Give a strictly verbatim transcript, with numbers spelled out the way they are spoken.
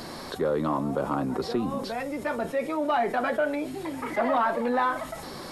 going on behind the scenes.